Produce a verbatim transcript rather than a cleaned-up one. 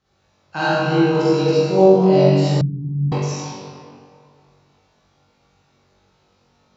and they would get four and two points.